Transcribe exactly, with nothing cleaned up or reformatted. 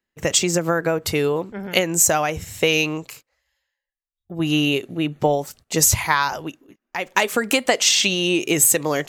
that she's a Virgo too. Mm-hmm. And so I think we we both just have we I, I forget that she is similar